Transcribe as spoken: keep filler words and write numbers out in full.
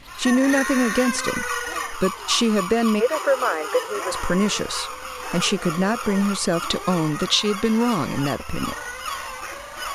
She knew nothing against him, but she had then made up her mind that he was pernicious, and she could not bring herself to own that she had been wrong in that opinion.